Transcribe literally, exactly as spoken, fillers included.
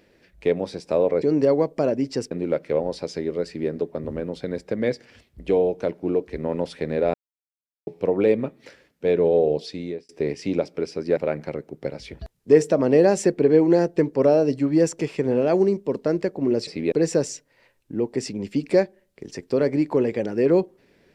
que hemos estado recibiendo de agua para dichas y la que vamos a seguir recibiendo cuando menos en este mes, yo calculo que no nos genera problema, pero sí, este, sí las presas ya franca recuperación. De esta manera se prevé una temporada de lluvias que generará una importante acumulación de presas, lo que significa que el sector agrícola y ganadero